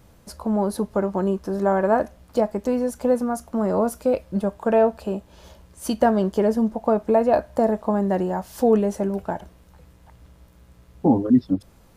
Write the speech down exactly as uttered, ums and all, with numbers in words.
como súper bonitos, la verdad. Ya que tú dices que eres más como de bosque, yo creo que si también quieres un poco de playa, te recomendaría full ese lugar. Oh, buenísimo.